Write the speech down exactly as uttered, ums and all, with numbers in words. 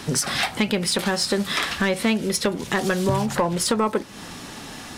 Thank you, Mister President. I thank Mister Edmund Wong for Mister Robert